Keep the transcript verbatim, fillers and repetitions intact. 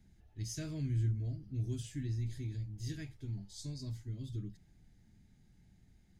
Les savants musulmans ont reçu les écrits grecs directement, sans influence de l'Occident.